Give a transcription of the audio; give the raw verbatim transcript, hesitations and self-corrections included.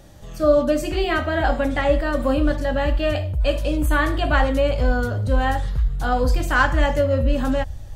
सो so basically यहाँ पर बंटाई का वही मतलब है कि एक इंसान के बारे में जो है उसके साथ रहते हुए भी हमें